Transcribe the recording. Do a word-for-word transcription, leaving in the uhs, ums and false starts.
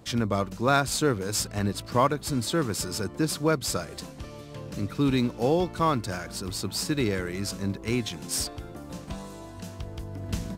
about Glass Service and its products and services at this website, including all contacts of subsidiaries and agents.